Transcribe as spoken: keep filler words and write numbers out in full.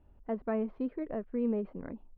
as by a secret of Freemasonry.